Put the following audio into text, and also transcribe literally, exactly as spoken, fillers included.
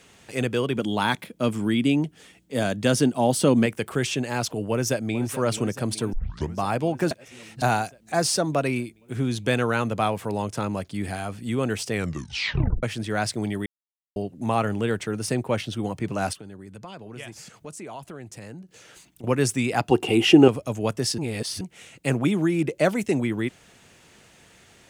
inability, but lack of reading uh, doesn't also make the Christian ask, well, what does that mean for us when it comes to the Bible? Because uh, as somebody who's been around the Bible for a long time like you have, you understand the questions you're asking when you read modern literature, the same questions we want people to ask when they read the Bible. What is yes. the, what's the author intend? What is the application of, of what this is? And we read, everything we read